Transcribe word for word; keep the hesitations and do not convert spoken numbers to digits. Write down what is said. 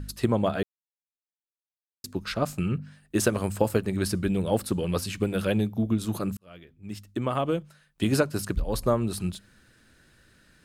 das Thema mal Facebook schaffen, ist einfach im Vorfeld eine gewisse Bindung aufzubauen, was ich über eine reine Google-Suchanfrage nicht immer habe. Wie gesagt, es gibt Ausnahmen, das sind